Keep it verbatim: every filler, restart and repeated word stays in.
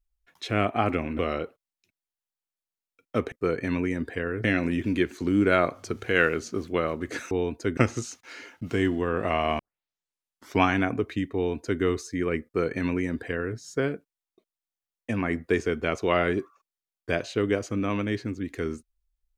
Child, I don't know, but uh, the Emily in Paris. Apparently, you can get flued out to Paris as well because they were uh, flying out the people to go see like the Emily in Paris set, and like they said that's why that show got some nominations because